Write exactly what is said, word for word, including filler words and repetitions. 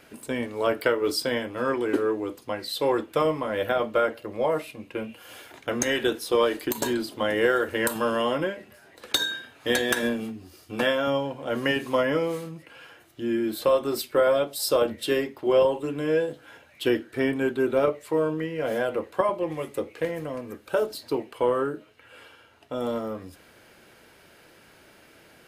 thing. Like I was saying earlier, with my sore thumb I have back in Washington, I made it so I could use my air hammer on it, and now I made my own. You saw the straps, saw Jake welding it. Jake painted it up for me. I had a problem with the paint on the pedestal part. Um,